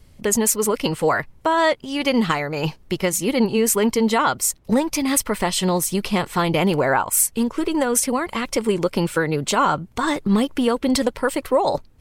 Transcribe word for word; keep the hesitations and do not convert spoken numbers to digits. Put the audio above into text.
business was looking for. But you didn't hire me because you didn't use LinkedIn Jobs. LinkedIn has professionals you can't find anywhere else, including those who aren't actively looking for a new job, but might be open to the perfect role,